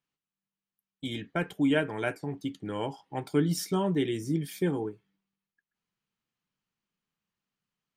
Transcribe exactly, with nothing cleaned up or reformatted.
Il patrouilla dans l'Atlantique Nord, entre l'Islande et les îles Féroé.